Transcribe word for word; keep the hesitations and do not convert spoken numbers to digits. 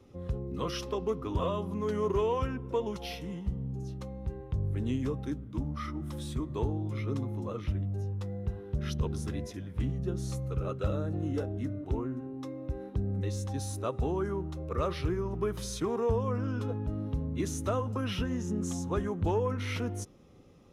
Но чтобы главную роль получить, в нее ты душу всю должен вложить, чтоб зритель, видя страдания и боль, вместе с тобою прожил бы всю роль и стал бы жизнь свою больше